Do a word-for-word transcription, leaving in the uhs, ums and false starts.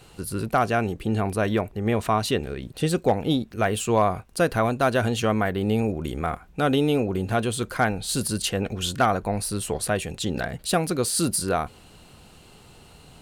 只是大家你平常在用，你没有发现而已。其实广义来说啊，在台湾大家很喜欢买零零五零嘛，那零零五零它就是看市值前五十大的公司所筛选进来，像这个市值啊，